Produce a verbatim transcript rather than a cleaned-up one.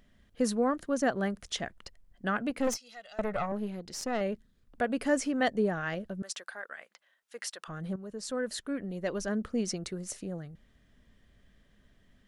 His warmth was at length checked, not because he had uttered all he had to say, but because he met the eye of Mister Cartwright, fixed upon him with a sort of scrutiny that was unpleasing to his feeling.